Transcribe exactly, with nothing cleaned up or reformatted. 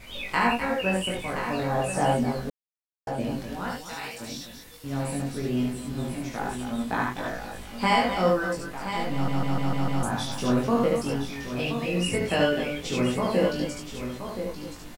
Effortless support for cellular meals and ingredients you can trust no factor. Head over to head slash joyful fifty and use the code joyful fifty.